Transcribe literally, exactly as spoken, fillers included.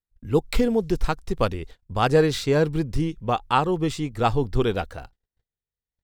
লক্ষ্যের মধ্যে থাকতে পারে বাজারে শেয়ার বৃদ্ধি বা আরও বেশি গ্রাহক ধরে রাখা।